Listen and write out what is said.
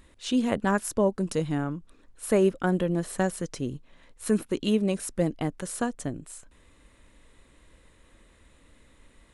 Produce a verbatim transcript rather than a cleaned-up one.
She had not spoken to him, save under necessity, since the evening spent at the Suttons.